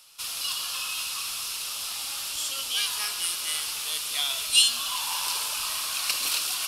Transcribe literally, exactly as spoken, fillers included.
思念像人们的脚印。